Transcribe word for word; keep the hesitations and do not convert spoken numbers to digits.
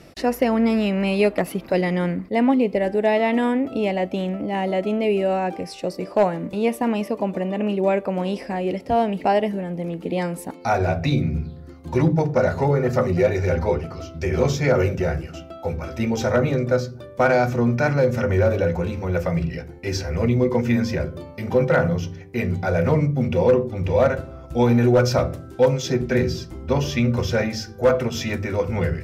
Ya hace un año y medio que asisto a la N O N. Leemos literatura de la N O N y de latín, la de latín debido a que yo soy joven, y esa me hizo comprender mi lugar como hija y el estado de mis padres durante mi crianza. A latín, grupos para jóvenes familiares de alcohólicos, de doce a veinte años. Compartimos herramientas para afrontar la enfermedad del alcoholismo en la familia. Es anónimo y confidencial. Encontranos en alanon punto org punto ar o en el WhatsApp once tres dos cinco seis cuatro siete dos nueve.